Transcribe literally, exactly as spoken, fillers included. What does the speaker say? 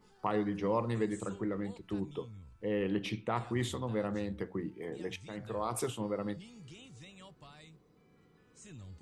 paio di giorni vedi tranquillamente tutto. E le città qui sono veramente qui, e le città in Croazia sono veramente